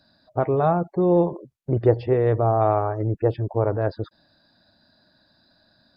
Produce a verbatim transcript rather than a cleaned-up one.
Parlato, mi piaceva e mi piace ancora adesso